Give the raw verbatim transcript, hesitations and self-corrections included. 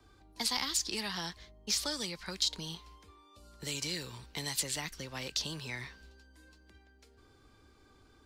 As I asked Iroha, he slowly approached me. They do, and that's exactly why it came here.